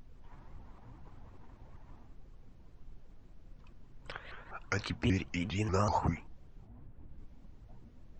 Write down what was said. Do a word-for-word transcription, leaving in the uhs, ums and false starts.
А теперь иди нахуй.